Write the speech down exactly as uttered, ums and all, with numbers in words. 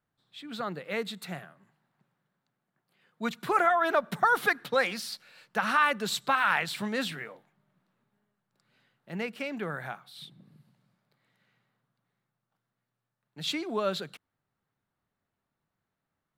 She was on the edge of town, which put her in a perfect place to hide the spies from Israel. And they came to her house. Now, she was a